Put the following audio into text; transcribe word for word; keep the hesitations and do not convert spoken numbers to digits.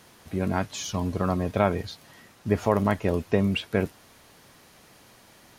Els campionats són cronometrades, de forma que el temps per